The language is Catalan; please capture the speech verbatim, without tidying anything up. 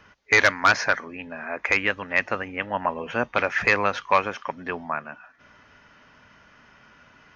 Era massa roïna, aquella doneta de llengua melosa, per a fer les coses com Déu mana.